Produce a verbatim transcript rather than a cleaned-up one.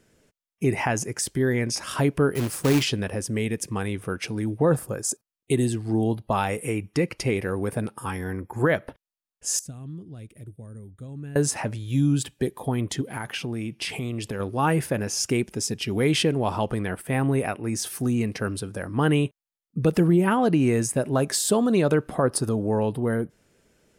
It has experienced hyperinflation that has made its money virtually worthless. It is ruled by a dictator with an iron grip. Some, like Eduardo Gomez, have used Bitcoin to actually change their life and escape the situation while helping their family at least flee in terms of their money. But the reality is that, like so many other parts of the world where